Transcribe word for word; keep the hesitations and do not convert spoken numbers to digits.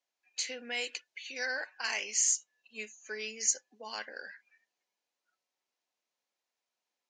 To make pure ice, you freeze water.